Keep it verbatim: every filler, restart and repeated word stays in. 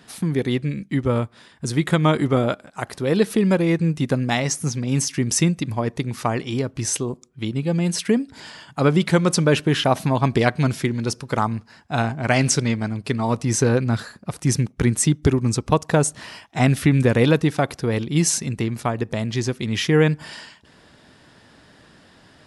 Wir reden über, also wie können wir über aktuelle Filme reden, die dann meistens Mainstream sind, im heutigen Fall eher ein bisschen weniger Mainstream. Aber wie können wir zum Beispiel schaffen, auch einen Bergman-Film in das Programm äh, reinzunehmen? Und genau diese, nach, auf diesem Prinzip beruht unser Podcast. Ein Film, der relativ aktuell ist, in dem Fall The Banshees of Inisherin.